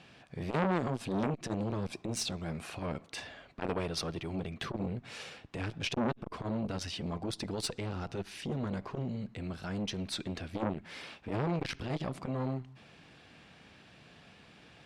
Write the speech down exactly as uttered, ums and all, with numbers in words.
Wer mir auf LinkedIn oder auf Instagram folgt, by the way, das solltet ihr unbedingt tun, der hat bestimmt mitbekommen, dass ich im August die große Ehre hatte, vier meiner Kunden im Rhein Gym zu interviewen. Wir haben ein Gespräch aufgenommen.